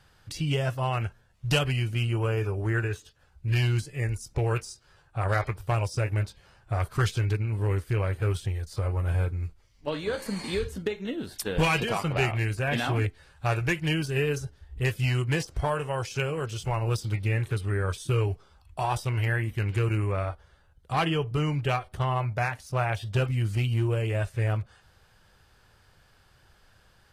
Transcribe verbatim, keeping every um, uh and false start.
T F on W V U A, the weirdest news in sports. Uh, wrap up the final segment. Uh, Christian didn't really feel like hosting it, so I went ahead and. Well, you had some. You had some big news. To, well, I to do have some about, big news actually. You know? uh, the big news is if you missed part of our show or just want to listen again because we are so awesome here, you can go to uh, audioboom.com backslash WVUA FM.